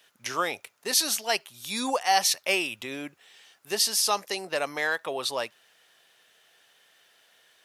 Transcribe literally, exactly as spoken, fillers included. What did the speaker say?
drink. This is like U S A, dude. This is something that America was like,